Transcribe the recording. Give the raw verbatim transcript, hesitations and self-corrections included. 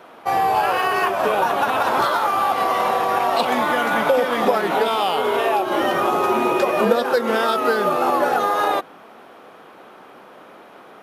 Oh my God. Nothing happened.